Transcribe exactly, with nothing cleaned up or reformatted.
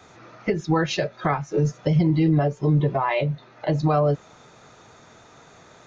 His worship crosses the Hindu-Muslim divide, as well as